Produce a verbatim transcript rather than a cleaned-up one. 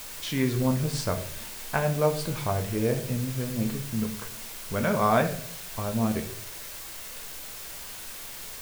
She is one herself, and loves to hide here in her native nook, where no eye, I might do.